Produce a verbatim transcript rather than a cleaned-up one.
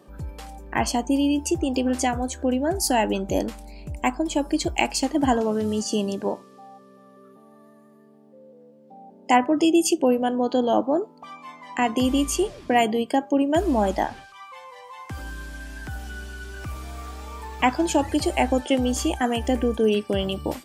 আর সাথে দিয়ে দিচ্ছি তিন টেবিল চামচ পরিমাণ সয়াবিন তেল। এখন সবকিছু একসাথে ভালোভাবে মিশিয়ে নিব। তারপর দিয়ে দিচ্ছি পরিমাণ মতো লবণ আর দিয়ে দিচ্ছি প্রায় দুই কাপ পরিমাণ ময়দা। এখন সবকিছু একত্রে মিশিয়ে আমি একটা ডো তৈরি করে নিব।